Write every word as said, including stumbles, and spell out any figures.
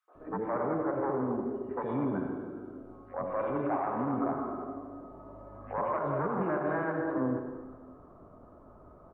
بطريقة سليمة وطريقة عميقة. وقد هدي الناس